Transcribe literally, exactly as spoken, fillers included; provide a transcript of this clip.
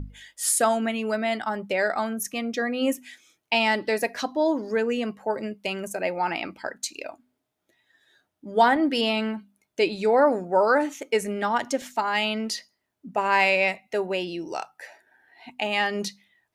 so many women on their own skin journeys. And there's a couple really important things that I want to impart to you. One being that your worth is not defined by the way you look. And